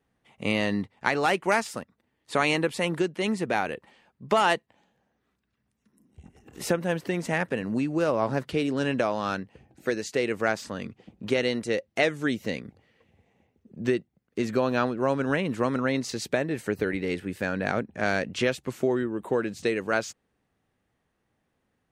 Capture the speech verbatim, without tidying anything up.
And I like wrestling, so I end up saying good things about it. But sometimes things happen, and we will. I'll have Katie Linendahl on for the State of Wrestling, get into everything that is going on with Roman Reigns. Roman Reigns suspended for thirty days, we found out, uh, just before we recorded State of Wrestling.